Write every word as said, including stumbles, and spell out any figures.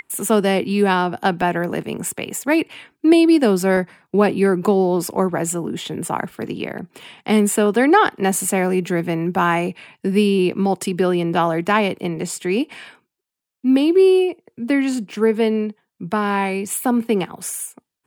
so that you have a better living space, right? Maybe those are what your goals or resolutions are for the year. And so they're not necessarily driven by the multi-billion dollar diet industry. Maybe they're just driven by something else.